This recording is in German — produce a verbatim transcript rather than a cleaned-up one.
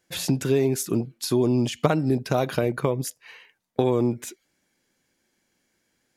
trinkst und so einen spannenden Tag reinkommst und